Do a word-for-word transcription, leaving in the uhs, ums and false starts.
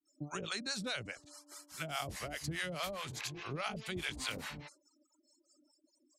really deserve it. Now back to your host, Rod Peterson.